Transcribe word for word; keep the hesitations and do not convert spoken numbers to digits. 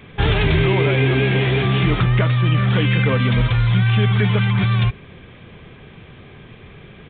脳内の記憶学習に深い関わりを持つ神経伝達物質。